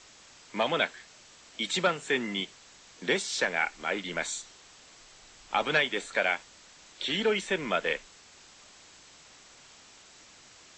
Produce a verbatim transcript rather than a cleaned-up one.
まもなく一番線に列車が参ります。危ないですから黄色い線まで